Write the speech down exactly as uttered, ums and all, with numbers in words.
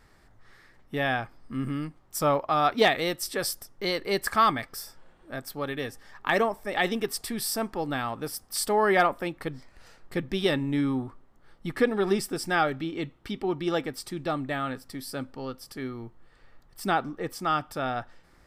Yeah. Mm-hmm. So, uh, yeah, it's just it. It's comics. That's what it is. I don't think. I think it's too simple now. This story, I don't think could could be a new. You couldn't release this now. It'd be. It people would be like, it's too dumbed down. It's too simple. It's too. It's not. It's not. Uh,